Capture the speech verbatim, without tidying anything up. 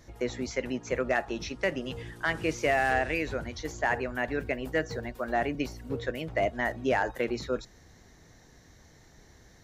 sui servizi erogati ai cittadini, anche se ha reso necessaria una riorganizzazione con la ridistribuzione interna di altre risorse.